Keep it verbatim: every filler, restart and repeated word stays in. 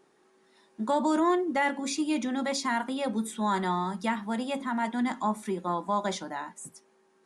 گابورون در گوشه جنوب شرقی بوتسوانا گهوارهی تمدن آفریقا واقع شده است.